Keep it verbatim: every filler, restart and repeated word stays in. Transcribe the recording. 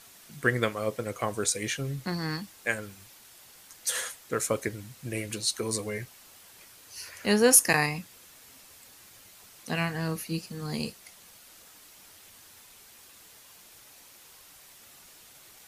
bring them up in a conversation, mm-hmm. and their fucking name just goes away. It was this guy. I don't know if you can, like...